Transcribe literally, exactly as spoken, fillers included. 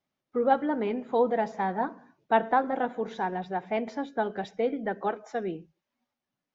Probablement fou dreçada per tal de reforçar les defenses del castell de Cortsaví.